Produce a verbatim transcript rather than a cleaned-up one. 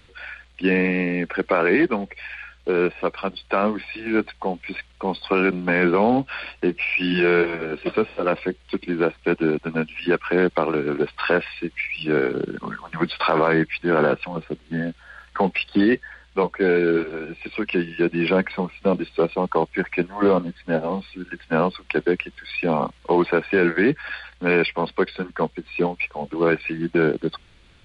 bien préparé. Donc, euh, ça prend du temps aussi là, qu'on puisse construire une maison. Et puis, euh, c'est ça, ça affecte tous les aspects de, de notre vie après par le, le stress. Et puis, euh, au niveau du travail et puis des relations, là, ça devient compliqué. Donc, euh, c'est sûr qu'il y a des gens qui sont aussi dans des situations encore pires que nous là, en itinérance. L'itinérance au Québec est aussi en hausse assez élevée. Mais je pense pas que c'est une compétition puis qu'on doit essayer de, de